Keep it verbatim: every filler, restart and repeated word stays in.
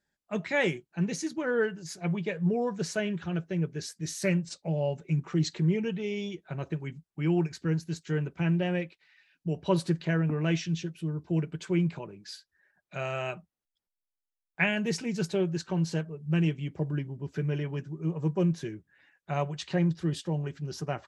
Okay, and this is where we get more of the same kind of thing of this this sense of increased community, and I think we we all experienced this during the pandemic. More positive, caring relationships were reported between colleagues, uh, and this leads us to this concept that many of you probably will be familiar with of Ubuntu, uh, which came through strongly from the South African